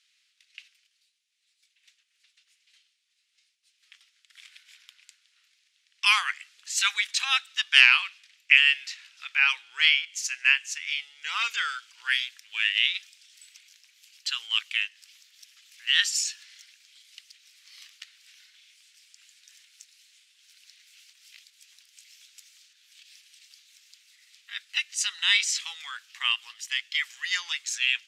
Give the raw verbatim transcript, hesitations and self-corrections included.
Alright, so we've talked about and about rates, and that's another great way to look at this. I picked some nice homework problems that give real examples.